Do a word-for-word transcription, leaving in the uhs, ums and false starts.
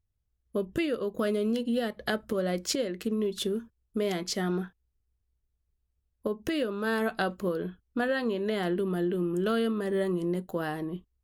Opio okwanyo nyig yat apple acel ki nucu me acama. Opio maro apple ma rangine alum alum loyo ma rangine kwar-ni.